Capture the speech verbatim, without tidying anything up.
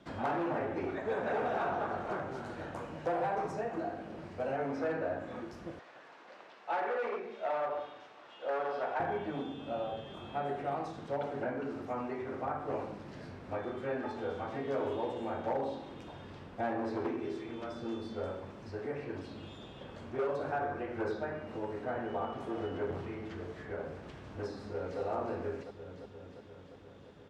Money might be. But having said that, but having said that, I really uh, was happy to uh, have a chance to talk to members of the foundation, apart from my good friend Mister Makija, who was also my boss, and Mister V K Srinivasan's uh, suggestions. We also have a great respect for the kind of articles and reportage which uh, Missus Dalal and